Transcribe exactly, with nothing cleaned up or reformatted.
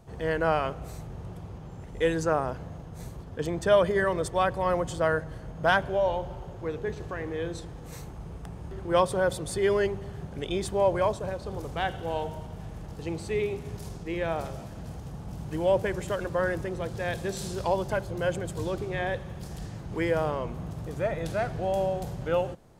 And uh, it is, uh, as you can tell here on this black line, which is our back wall where the picture frame is, we also have some ceiling in the east wall. We also have some on the back wall. As you can see, the, uh, the wallpaper starting to burn and things like that. This is all the types of measurements we're looking at. We, um, is that, is that wall built